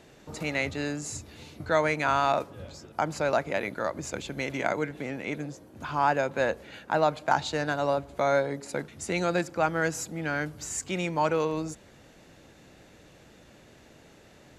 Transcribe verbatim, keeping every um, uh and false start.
Teenagers growing up, I'm so lucky I didn't grow up with social media. It would have been even harder, but I loved fashion and I loved Vogue. So seeing all those glamorous, you know, skinny models,